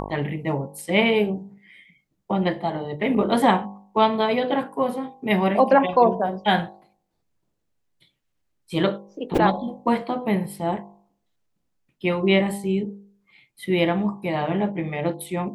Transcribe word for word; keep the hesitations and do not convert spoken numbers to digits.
del ring de boxeo, cuando está lo de paintball. O sea, cuando hay otras cosas, mejor es que Otras haya un cosas. cantante. Cielo, Sí, ¿tú no te claro. has puesto a pensar qué hubiera sido si hubiéramos quedado en la primera opción